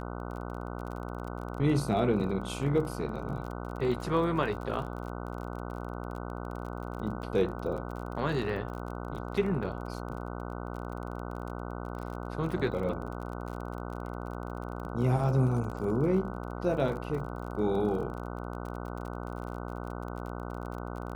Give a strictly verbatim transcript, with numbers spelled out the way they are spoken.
明治さんあるね。でも中学生だな。え、一番上まで行った？行った行った。あ、マジで行ってるんだ。その時だから。いやーでもなんか上行ったら結構